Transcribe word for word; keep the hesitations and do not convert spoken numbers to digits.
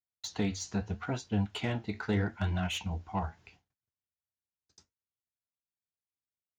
states that the President can't declare a national park.